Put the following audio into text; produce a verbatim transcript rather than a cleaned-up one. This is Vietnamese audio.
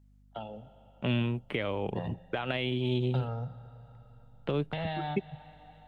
Ờ. Ừm, kiểu Thế. dạo này Ờ. tôi Thế.